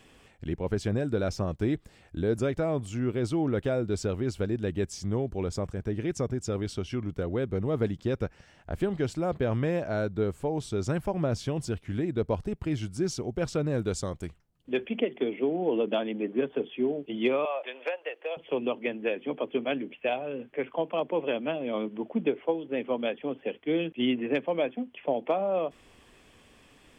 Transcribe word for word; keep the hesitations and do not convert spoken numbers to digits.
Les professionnels de la santé, le directeur du réseau local de services Vallée de la Gatineau pour le Centre intégré de santé et de services sociaux de l'Outaouais, Benoît Valiquette, affirme que cela permet à de fausses informations de circuler et de porter préjudice au personnel de santé. Depuis quelques jours, là, dans les médias sociaux, il y a une vendetta sur l'organisation, particulièrement l'hôpital, que je comprends pas vraiment. Il y a beaucoup de fausses informations circulent, puis des informations qui font peur.